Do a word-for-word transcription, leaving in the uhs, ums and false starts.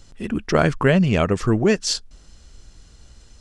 It would drive Granny out of her wits.